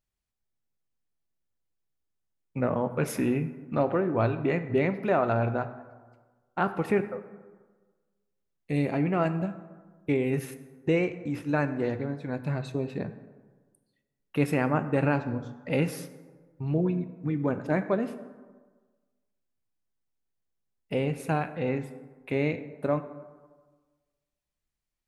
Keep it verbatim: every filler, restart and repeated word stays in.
No, pues sí. No, pero igual, bien, bien empleado, la verdad. Ah, por cierto, eh, hay una banda que es de Islandia, ya que mencionaste a Suecia, que se llama The Rasmus. Es muy, muy buena. ¿Sabes cuál es? Esa es que Tron.